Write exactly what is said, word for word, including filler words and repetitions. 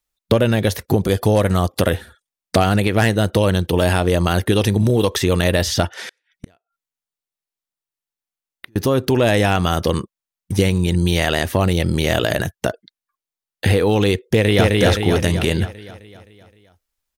todennäköisesti kumpikin koordinaattori, tai ainakin vähintään toinen tulee häviämään. Että kyllä tosi niin muutoksia on edessä. Ja kyllä toi tulee jäämään ton jengin mieleen, fanien mieleen, että he oli periaatteessa kuitenkin